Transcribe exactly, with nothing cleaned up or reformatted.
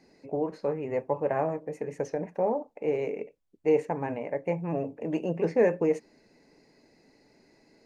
cursos y de posgrados, especializaciones, todo eh, de esa manera, que es muy, inclusive pudiese